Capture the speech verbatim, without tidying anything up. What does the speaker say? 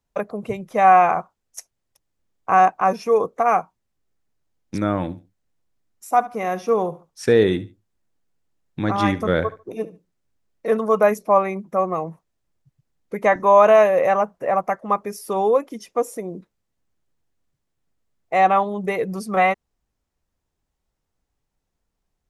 com quem que a, a, a Jo tá? Não. Sabe quem é a Jo? Sei. Uma Ah, então não diva. vou- eu eu não vou dar spoiler então, não. Porque agora ela, ela tá com uma pessoa que, tipo assim, era um de- dos médicos